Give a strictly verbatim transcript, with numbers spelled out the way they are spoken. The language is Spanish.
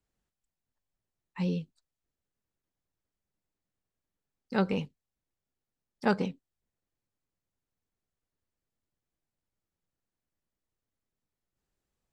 Ahí. Ok, ok.